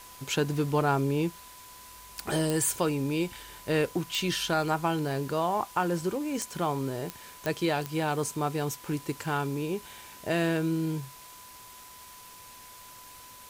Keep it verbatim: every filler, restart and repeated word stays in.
przed wyborami swoimi ucisza Nawalnego, ale z drugiej strony, takie jak ja rozmawiam z politykami,